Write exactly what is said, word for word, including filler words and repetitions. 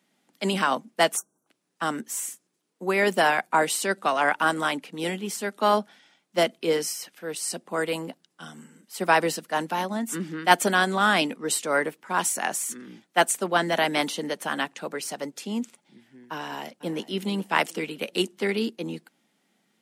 anyhow, that's um, where the our circle, our online community circle that is for supporting um, survivors of gun violence, mm-hmm. that's an online restorative process. Mm. That's the one that I mentioned that's on October seventeenth mm-hmm. uh, in the evening, five thirty to eight thirty, and you